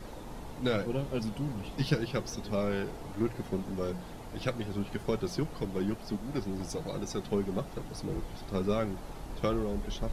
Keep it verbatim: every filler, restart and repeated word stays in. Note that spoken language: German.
Nein. Oder? Also du nicht. Ich, ich hab's total blöd gefunden, weil ich habe mich natürlich gefreut, dass Jupp kommt, weil Jupp so gut ist und es auch alles sehr toll gemacht hat, muss man wirklich total sagen. Turnaround geschafft.